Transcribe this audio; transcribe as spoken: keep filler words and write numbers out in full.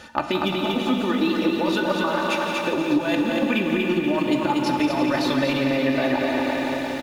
I think you'd agree it wasn't a match that we weren't. Nobody really wanted that to be our WrestleMania main event.